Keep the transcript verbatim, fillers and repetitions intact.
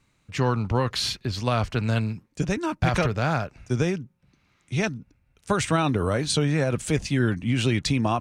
Jordan Brooks is left, and then did they not pick after up, that? Did they? He had first rounder, right? So he had a fifth year, usually a team option.